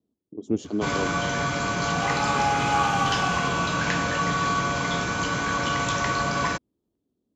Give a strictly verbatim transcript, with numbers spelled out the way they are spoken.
بس مش هنا خالص.